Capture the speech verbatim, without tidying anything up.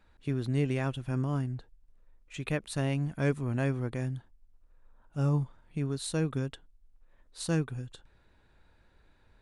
She was nearly out of her mind. She kept saying over and over again, "Oh, he was so good, so good."